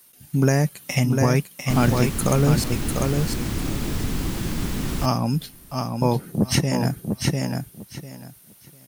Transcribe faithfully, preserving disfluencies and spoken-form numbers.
Black and Black white and are white the colors, the colors arms, arms of Sena, Sena, Sena.